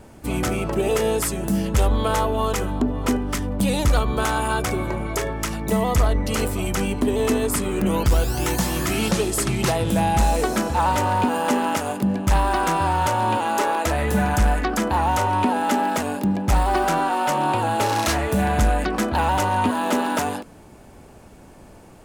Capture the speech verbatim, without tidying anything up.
We we praise you, number one, king of my heart. Nobody fi we praise you, nobody fi we praise you like like ah ah like like ah ah like like ah.